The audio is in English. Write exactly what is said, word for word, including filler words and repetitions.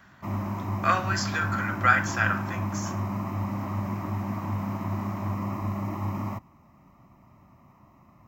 Always look on the bright side of things.